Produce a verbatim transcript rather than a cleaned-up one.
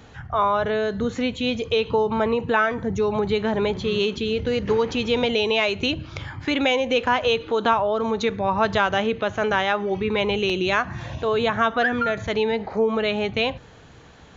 और दूसरी चीज़ एक मनी प्लांट जो मुझे घर में चाहिए चाहिए तो ये दो चीज़ें मैं लेने आई थी। फिर मैंने देखा एक पौधा और मुझे बहुत ज़्यादा ही पसंद आया, वो भी मैंने ले लिया। तो यहाँ पर हम नर्सरी में घूम रहे थे।